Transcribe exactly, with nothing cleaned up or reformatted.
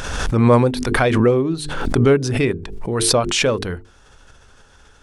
The moment the kite rose, the birds hid or sought shelter.